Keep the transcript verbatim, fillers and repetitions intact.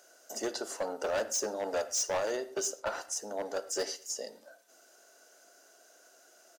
datierte von dreizehnhundertzwei bis achtzehnhundertsechzehn.